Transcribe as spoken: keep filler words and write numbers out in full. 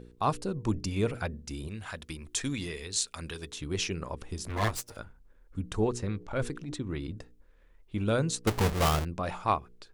After Budīr ad-Din had been two years under the tuition of his master, who taught him perfectly to read, he learns the Quran by heart.